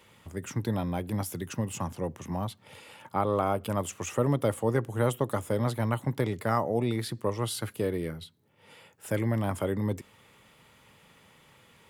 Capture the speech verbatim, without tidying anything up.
δείξουν την ανάγκη να στηρίξουμε τους ανθρώπους μας, αλλά και να τους προσφέρουμε τα εφόδια που χρειάζεται ο καθένας για να έχουν τελικά όλοι ίση πρόσβαση στις ευκαιρίες. Θέλουμε να ενθαρρύνουμε